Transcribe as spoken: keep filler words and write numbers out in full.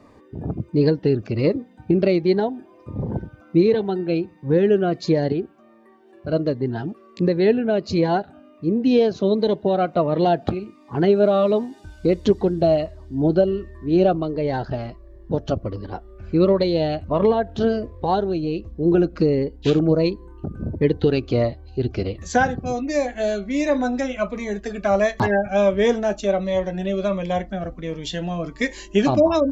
நிகழ்த்த இருக்கிறேன். இன்றைய தினம் வீரமங்கை வேலுநாச்சியாரின் பிறந்த தினம். இந்த வேலுநாச்சியார் இந்திய சுதந்திர போராட்ட வரலாற்றில் அனைவராலும் ஏற்றுக்கொண்ட முதல் வீரமங்கையாக போற்றப்படுகிறார். இவருடைய வரலாற்று பார்வையை உங்களுக்கு ஒரு முறை எடுத்துரைக்க இருக்கிறேன். சார், இப்ப வந்து வீரமங்கை அப்படி எடுத்துக்கிட்டாலே வேலுநாச்சியார் அம்மையோட நினைவு தான் எல்லாருக்குமே வரக்கூடிய ஒரு விஷயமா இருக்கு. இது போல